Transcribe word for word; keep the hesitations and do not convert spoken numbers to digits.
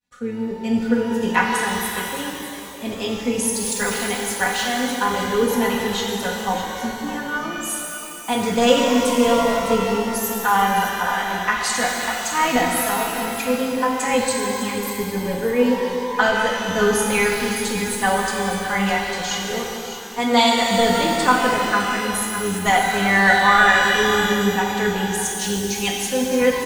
improve, improve the axon skipping and increase dystrophin expression. Um, and those medications are called P P M Os, and they entail the use of uh, an extra peptide, a cell-penetrating peptide, to enhance the delivery of those therapies to the skeletal and cardiac tissue. And then the big talk of the conference is that there are A A V vector-based gene transfer therapies